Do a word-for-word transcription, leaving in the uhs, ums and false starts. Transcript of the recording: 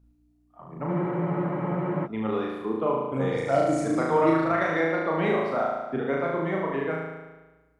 A mí no me... Ni me lo disfruto. Pero eh, estás diciendo... Está con una persona que quiere estar conmigo. O sea, si no quiere estar conmigo porque yo quiero...